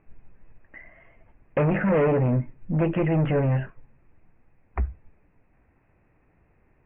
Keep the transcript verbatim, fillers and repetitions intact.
El hijo de Irving, Dick Irving junior